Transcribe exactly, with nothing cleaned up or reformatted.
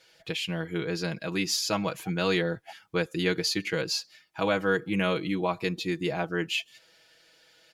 practitioner who isn't at least somewhat familiar with the Yoga Sutras. However, you know, you walk into the average